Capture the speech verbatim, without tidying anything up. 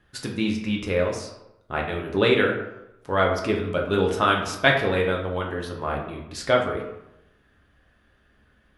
Most of these details I noted later, for I was given but little time to speculate on the wonders of my new discovery.